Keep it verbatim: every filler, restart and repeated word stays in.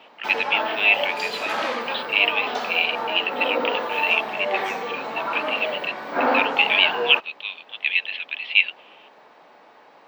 Porque también fue el regreso de todos los héroes que en la anterior película de Infinity War prácticamente pensaron que ya habían muerto todos, ¿no? Que habían desaparecido.